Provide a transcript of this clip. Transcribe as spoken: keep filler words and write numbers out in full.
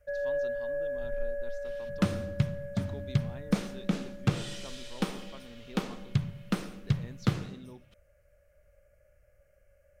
van zijn handen, maar uh, daar staat dan toch Jacoby Myers uh, in de buurt, kan die bal opvangen en heel makkelijk de eindzone inlopen.